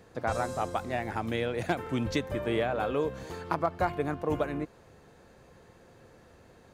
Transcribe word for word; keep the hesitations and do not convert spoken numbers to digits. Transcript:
Sekarang bapaknya yang hamil, ya buncit gitu ya. Lalu apakah dengan perubahan ini